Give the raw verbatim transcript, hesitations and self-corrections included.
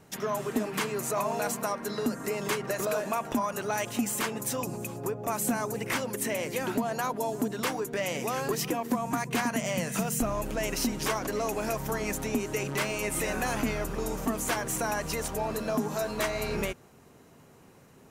Grown with them heels on, I stopped to look, then lit. Let's go. My partner like he seen it too. Whip outside with the Kuma tag, yeah. The one I want with the Louis bag. What? Where she come from, I gotta ask. Her song played and she dropped it low, and her friends did, they dance. Yeah. And I hair blue from side to side, just wanna know her name.